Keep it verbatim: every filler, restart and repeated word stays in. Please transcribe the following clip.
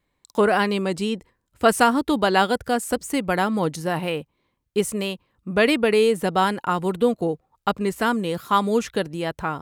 قرآن مجید فصاحت و بلاغت کا سب سے بڑا معجزہ ہے اس نے بڑے بڑے زبان آوردوں کو اپنے سامنے خاموش کر دیا تھا ۔